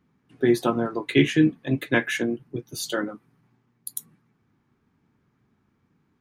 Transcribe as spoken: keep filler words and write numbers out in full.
based on their location and connection with the sternum.